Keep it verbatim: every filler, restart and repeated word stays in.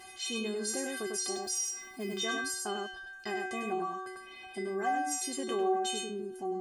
She knows their footsteps and jumps up at their knock and runs to the door to meet them.